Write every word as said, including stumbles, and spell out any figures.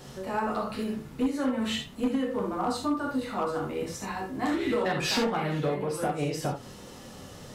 Tehát aki bizonyos időpontban azt mondtad, hogy hazamész, tehát nem dolgoztál. Nem, soha nem dolgoztam éjszaka.